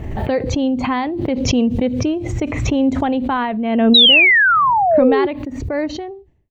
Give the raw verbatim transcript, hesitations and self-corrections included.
thirteen ten, fifteen fifty, sixteen twenty-five nanometers. Chromatic dispersion,